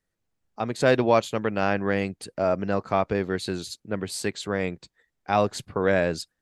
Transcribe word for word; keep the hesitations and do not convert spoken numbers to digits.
I'm excited to watch number nine ranked uh, Manel Kape versus number six ranked Alex Perez.